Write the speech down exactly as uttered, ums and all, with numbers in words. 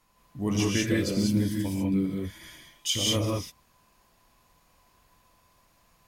Wurde später als Mitglied von äh, Jalal